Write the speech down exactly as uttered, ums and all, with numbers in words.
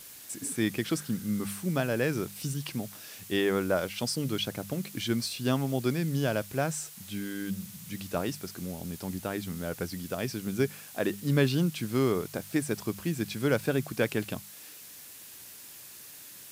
c'est, c'est quelque chose qui me fout mal à l'aise physiquement. Et euh, la chanson de Chaka Ponk, je me suis à un moment donné mis à la place du, du guitariste, parce que bon, en étant guitariste, je me mets à la place du guitariste, et je me disais, allez, imagine, tu veux, t'as fait cette reprise et tu veux la faire écouter à quelqu'un.